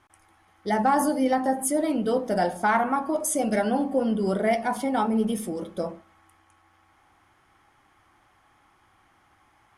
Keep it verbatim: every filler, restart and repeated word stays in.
La vasodilatazione indotta dal farmaco sembra non condurre a fenomeni di furto.